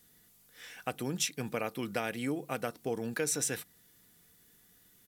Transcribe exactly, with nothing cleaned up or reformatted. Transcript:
Atunci împăratul Dariu a dat poruncă să se